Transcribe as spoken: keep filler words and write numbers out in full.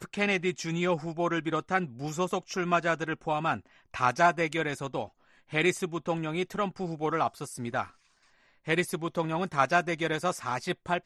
F 케네디 주니어 후보를 비롯한 무소속 출마자들을 포함한 다자 대결에서도 해리스 부통령이 트럼프 후보를 앞섰습니다. 해리스 부통령은 다자 대결에서 사십팔